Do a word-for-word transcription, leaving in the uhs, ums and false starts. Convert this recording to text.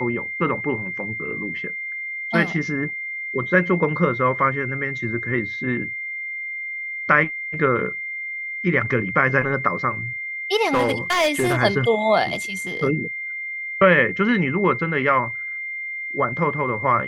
都有各种不同风格的路线。所以其实我在做功课的时候发现，那边其实可以是待一个一两个礼拜在那个岛上，一两个礼拜是很多哎、欸，其实可以。对，就是你如果真的要玩透透的话，